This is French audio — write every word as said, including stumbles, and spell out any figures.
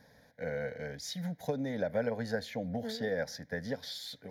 Euh, si vous prenez la valorisation boursière, mmh. c'est-à-dire